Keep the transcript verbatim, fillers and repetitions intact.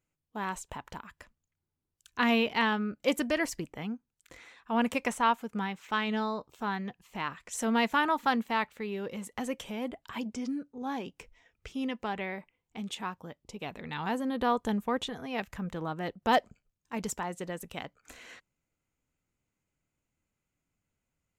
last pep talk. I um, it's a bittersweet thing. I want to kick us off with my final fun fact. So my final fun fact for you is, as a kid, I didn't like peanut butter and chocolate together. Now, as an adult, unfortunately, I've come to love it, but I despised it as a kid.